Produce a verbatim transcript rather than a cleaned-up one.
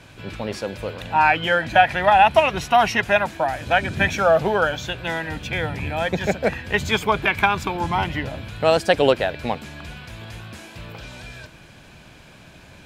and twenty-seven foot range. Uh, you're exactly right. I thought of the Starship Enterprise. I could picture Uhura sitting there in her chair. You know, it just, it's just what that console reminds you of. Well, let's take a look at it. Come on.